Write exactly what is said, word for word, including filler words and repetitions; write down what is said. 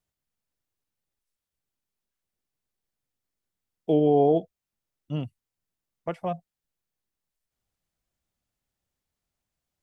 Ou. Hum, pode falar.